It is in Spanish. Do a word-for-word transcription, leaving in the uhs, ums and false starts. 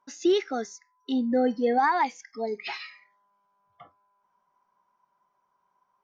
hijos y no llevaba escolta.